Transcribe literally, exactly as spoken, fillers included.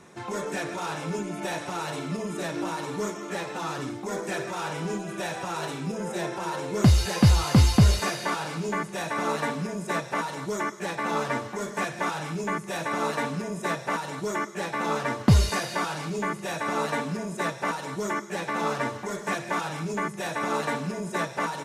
Work that body, move that body, move that body, work that body, work that body, move that body, move that body, work that body, work that body, move that body, move that body, work that body, work that body, move that body, move that body, work that body, work that body, move that body, move that body, work that body, work that body, move that body, move that body.